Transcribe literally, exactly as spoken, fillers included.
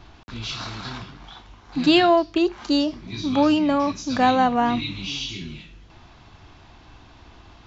гио пики буйно голова